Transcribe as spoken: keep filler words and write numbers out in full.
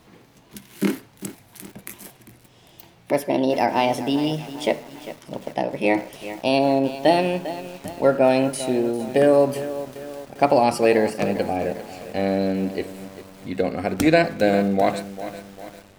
First, we're going to need our I S D chip. We'll put that over here. And then we're going to build a couple oscillators and a divider. And if you don't know how to do that, then watch